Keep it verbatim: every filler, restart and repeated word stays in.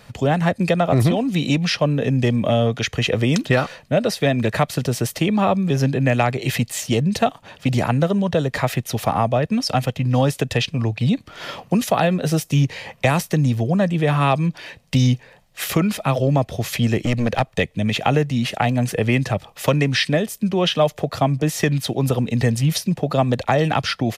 Brüheinheiten-Generation, mhm. wie eben schon in dem äh, Gespräch erwähnt, ja. ne, dass wir ein gekapseltes System haben. Wir sind in der Lage, effizienter wie die anderen Modelle Kaffee zu verarbeiten. Das ist einfach die neueste Technologie. Und vor allem ist es die erste Nivona, die wir haben, die fünf Aromaprofile eben mit abdeckt, nämlich alle, die ich eingangs erwähnt habe. Von dem schnellsten Durchlaufprogramm bis hin zu unserem intensivsten Programm mit allen Abstufungen.